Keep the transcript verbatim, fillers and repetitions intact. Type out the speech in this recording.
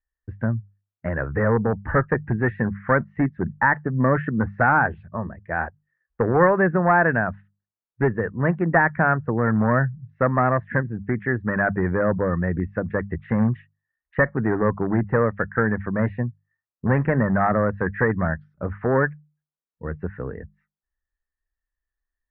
system and available perfect position front seats with active motion massage. Oh my God. The world isn't wide enough. Visit Lincoln dot com to learn more. Some models, trims, and features may not be available or may be subject to change. Check with your local retailer for current information. Lincoln and Nautilus are trademarks of Ford or its affiliates.